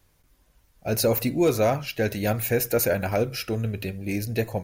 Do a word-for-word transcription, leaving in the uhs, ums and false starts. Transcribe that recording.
Als er auf die Uhr sah, stellte Jan fest, dass er eine halbe Stunde mit dem Lesen der